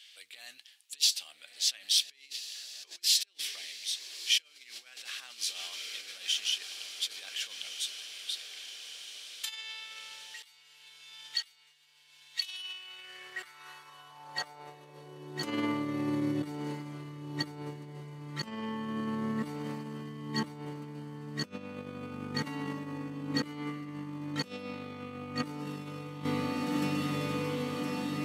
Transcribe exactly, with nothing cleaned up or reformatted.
Again, this time at the same speed, but with still frames, showing you where the hands are in relationship to the actual notes of the music.